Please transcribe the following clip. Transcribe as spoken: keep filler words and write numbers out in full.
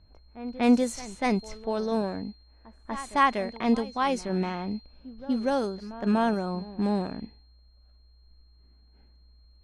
and his sense forlorn, a sadder and a wiser man, he rose the morrow morn.